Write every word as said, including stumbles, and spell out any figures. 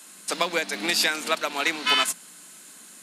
sababu ya technicians, labda mwalimu kuna